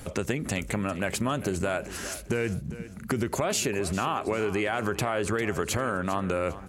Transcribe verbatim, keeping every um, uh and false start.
the think tank coming up next month is that the the question is not whether the advertised rate of return on the